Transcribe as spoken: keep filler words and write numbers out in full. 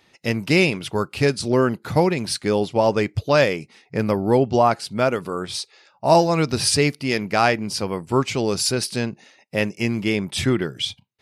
and games where kids learn coding skills while they play in the Roblox metaverse, all under the safety and guidance of a virtual assistant and in-game tutors.